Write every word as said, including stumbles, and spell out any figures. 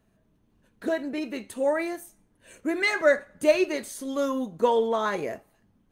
couldn't be victorious? Remember, David slew Goliath.